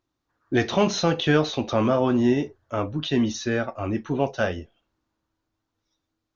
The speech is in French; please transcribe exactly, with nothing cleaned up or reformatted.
Les trente-cinq heures sont un marronnier, un bouc émissaire, un épouvantail.